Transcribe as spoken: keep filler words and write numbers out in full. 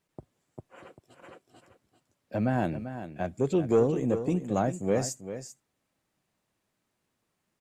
A man and little girl in a pink life vest